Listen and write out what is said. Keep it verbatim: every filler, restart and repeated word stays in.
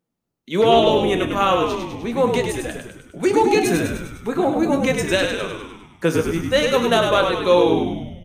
You all owe me an apology. We gonna get to that. We gonna get to that. We gonna we gonna get to that though. Because if you think I'm not about to go